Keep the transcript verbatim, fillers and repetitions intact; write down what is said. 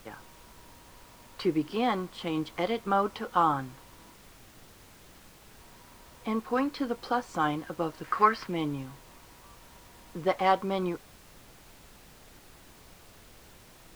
To begin, change Edit Mode to On, and point to the plus sign above the Course menu. The Add menu